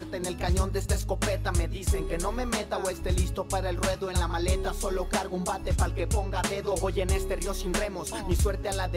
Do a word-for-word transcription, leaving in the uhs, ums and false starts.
En el cañón de esta escopeta me dicen que no me meta o esté listo para el ruedo. En la maleta solo cargo un bate pa'l que ponga dedo. Voy en este río sin remos, mi suerte a la de